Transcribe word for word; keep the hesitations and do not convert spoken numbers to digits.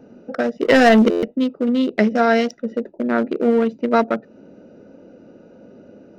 tagasi öeldi, et niikuinii ei saa eestlased kunagi uuesti vabaks.